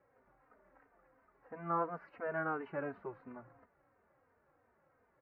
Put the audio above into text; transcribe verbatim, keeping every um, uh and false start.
Senin ağzına sıçmayan Ali şerefsiz olsun lan.